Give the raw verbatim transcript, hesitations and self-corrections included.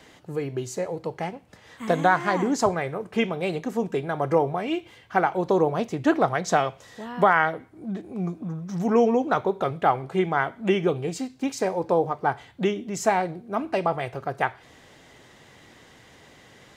vì bị xe ô tô cán. Thành à. ra hai đứa sau này nó khi mà nghe những cái phương tiện nào mà rồ máy hay là ô tô rồ máy thì rất là hoảng sợ. Wow. Và luôn lúc nào cũng cẩn trọng khi mà đi gần những chiếc xe ô tô hoặc là đi đi xa, nắm tay ba mẹ thật là chặt.